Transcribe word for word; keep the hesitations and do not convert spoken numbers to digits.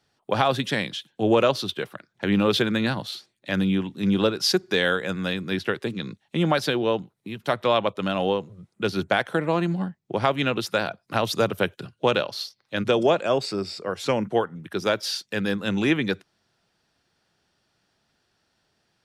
Well, how's he changed? Well, what else is different? Have you noticed anything else? And then you and you let it sit there, and they, they start thinking. And you might say, well, you've talked a lot about the mental. Well, does his back hurt at all anymore? Well, how have you noticed that? How's that affect him? What else? And the what else's are so important, because that's, and then and leaving it